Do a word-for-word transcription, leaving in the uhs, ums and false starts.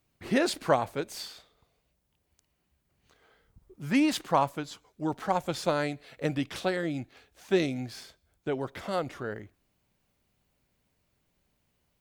his prophets, these prophets were prophesying and declaring things that were contrary